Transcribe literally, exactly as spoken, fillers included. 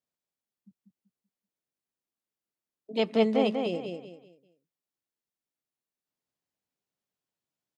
Depende de qué.